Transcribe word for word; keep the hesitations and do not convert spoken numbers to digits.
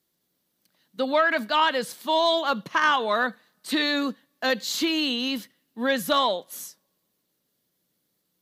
The Word of God is full of power to achieve results.